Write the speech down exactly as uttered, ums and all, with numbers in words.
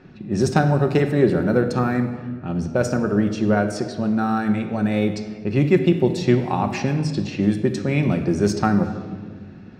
Is this time work okay for you? Is there another time? Um, is the best number to reach you at six one nine, eight one eight? If you give people two options to choose between, like does this time work?